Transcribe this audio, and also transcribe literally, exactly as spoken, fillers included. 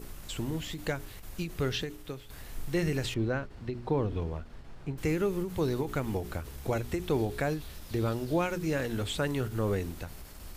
su música y proyectos desde la ciudad de Córdoba. Integró el grupo de Boca en Boca, cuarteto vocal de vanguardia en los años noventa.